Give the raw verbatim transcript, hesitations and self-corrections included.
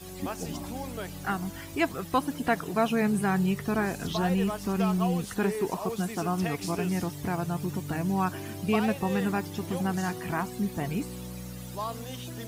Áno. Ja v podstate tak uvažujem za niektoré ženy, ktorými, ktoré sú ochotné sa veľmi otvorene rozprávať na túto tému a vieme pomenovať, čo to znamená krásny penis.